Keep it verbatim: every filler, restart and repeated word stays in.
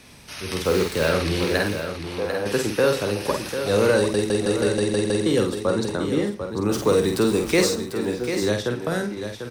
Los usuarios quedaron bien grandes, entonces sin pedo salen cuatro. Y ahora y a los panes también, unos cuadritos de queso, tienes que tirar al pan.